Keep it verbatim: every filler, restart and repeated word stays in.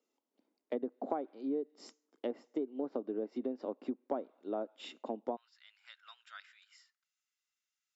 At the quiet estate, most of the residents occupied large compounds and had long driveways.